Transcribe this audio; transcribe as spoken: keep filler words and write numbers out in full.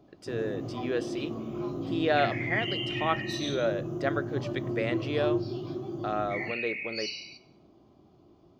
to, to U S C. He uh, apparently talked to uh, Denver coach Vic Fangio uh, when they when they